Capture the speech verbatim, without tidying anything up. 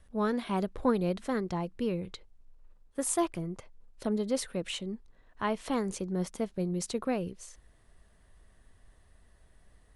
One had a pointed Van Dyke beard. The second, from the description, I fancied must have been Mister Graves.